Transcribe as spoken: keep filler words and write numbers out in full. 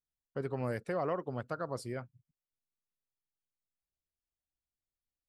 pues, como de este valor, como esta capacidad.